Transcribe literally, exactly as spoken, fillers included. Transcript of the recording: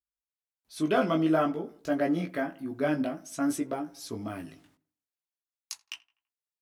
Sudan Mamilambo, Tanganyika, Uganda, Zanzibar, Somali.